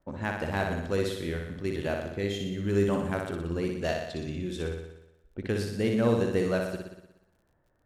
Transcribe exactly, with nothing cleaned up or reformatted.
have to have in place for your completed application. You really don't have to relate that to the user because they know that they left it